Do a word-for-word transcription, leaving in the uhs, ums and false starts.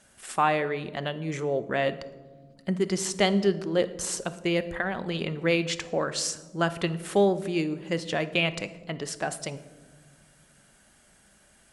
fiery and unusual red, and the distended lips of the apparently enraged horse left in full view his gigantic and disgusting